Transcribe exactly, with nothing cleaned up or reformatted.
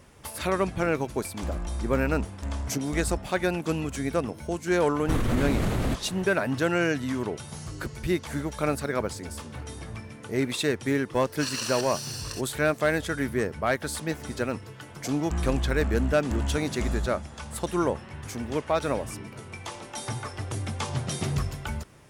살얼음판을 걷고 있습니다. 이번에는 중국에서 파견 근무 중이던 호주의 언론인 두 명이 신변 안전을 이유로 급히 귀국하는 사례가 발생했습니다. 에이비씨의 빌 버틀즈 기자와 오스트레일리안 파이낸셜 리뷰의 마이클 스미스 기자는 중국 경찰의 면담 요청이 제기되자 서둘러 중국을 빠져나왔습니다.